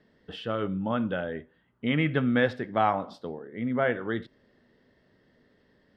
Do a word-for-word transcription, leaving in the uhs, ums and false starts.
the show Monday any domestic violence story, anybody that reaches